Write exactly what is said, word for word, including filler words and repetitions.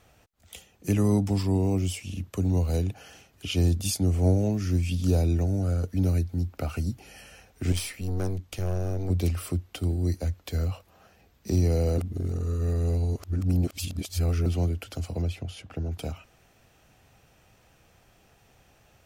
Hello, bonjour, je suis Paul Morel, j'ai dix-neuf ans, je vis à Laon, à une heure et demie de Paris. Je suis mannequin, modèle photo et acteur. Et euh, euh, j'ai besoin de toute information supplémentaire.